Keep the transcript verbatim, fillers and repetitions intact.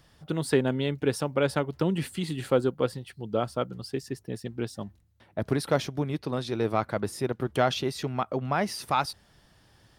Eu não sei, na minha impressão parece algo tão difícil de fazer o paciente mudar, sabe? Não sei se vocês têm essa impressão. É por isso que eu acho bonito o lance de elevar a cabeceira, porque eu acho esse o, ma- o mais fácil